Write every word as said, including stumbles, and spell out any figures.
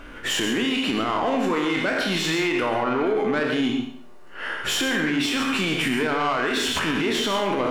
Celui qui m'a envoyé baptiser dans l'eau m'a dit, celui sur qui tu verras l'Esprit descendre